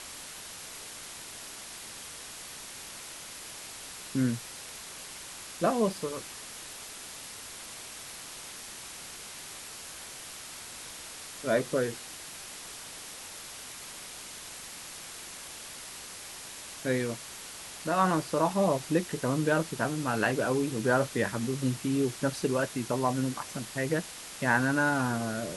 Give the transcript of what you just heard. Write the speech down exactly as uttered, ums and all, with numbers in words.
امم. لا هو الصراحة. لعيب كويس. ايوه. لا انا الصراحه فليك كمان بيعرف يتعامل مع اللعيبه قوي، وبيعرف يحببهم فيه، وفي نفس الوقت يطلع منهم احسن حاجه. يعني انا